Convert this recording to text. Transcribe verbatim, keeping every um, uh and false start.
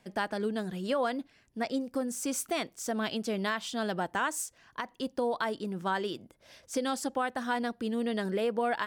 Nagtatalo ng rehiyon na inconsistent sa mga international na batas at ito ay invalid. Sinusuportahan ng pinuno ng Labor